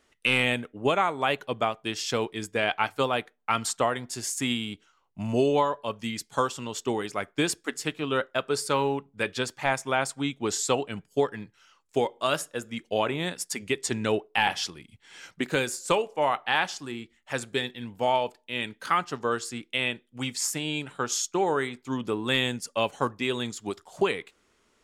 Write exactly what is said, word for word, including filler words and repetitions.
And what I like about this show is that I feel like I'm starting to see more of these personal stories. Like this particular episode that just passed last week was so important for us as the audience to get to know Ashley. Because so far, Ashley has been involved in controversy, and we've seen her story through the lens of her dealings with Quick.